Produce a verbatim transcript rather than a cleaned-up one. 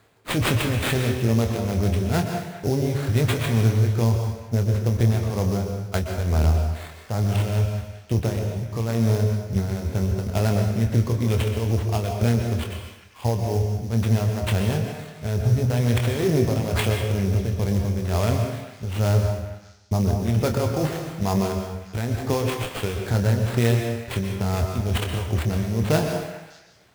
trzy przecinek siedem kilometrów na godzinę. U nich zwiększa się ryzyko wystąpienia choroby Alzheimera. Także tutaj kolejny ten, ten element, nie tylko ilość krogów, ale prędkość chodu będzie miała znaczenie. Pamiętajmy jeszcze o jednym parametrze, o którym do tej pory nie powiedziałem, że mamy liczbę kroków, mamy prędkość, czy kadencję, czyli ta ilość kroków na minutę